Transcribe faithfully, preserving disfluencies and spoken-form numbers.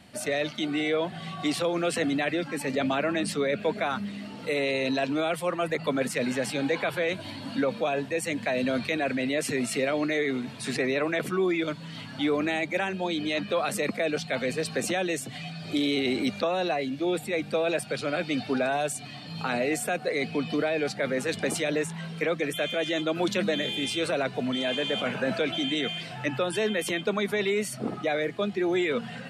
La Universidad del Quindío hizo unos seminarios que se llamaron en su época eh, las nuevas formas de comercialización de café, lo cual desencadenó en que en Armenia se hiciera un, sucediera un efluvio y un gran movimiento acerca de los cafés especiales y, y toda la industria y todas las personas vinculadas a esta eh, cultura de los cafés especiales creo que le está trayendo muchos beneficios a la comunidad del departamento del Quindío. Entonces me siento muy feliz de haber contribuido